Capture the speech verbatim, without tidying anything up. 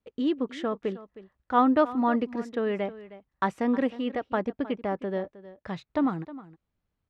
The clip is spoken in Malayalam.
ഈ ബുക്ക് ഷോപ്പിൽ കൗണ്ട് ഓഫ് മോണ്ടി ക്രിസ്റ്റോയുടെ അസംഗൃഹീത പതിപ്പ് കിട്ടാത്തത് കഷ്ടമാണ്.